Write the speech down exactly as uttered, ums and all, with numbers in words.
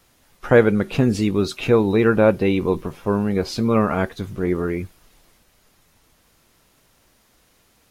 Private Mackenzie was killed later that day while performing a similar act of bravery.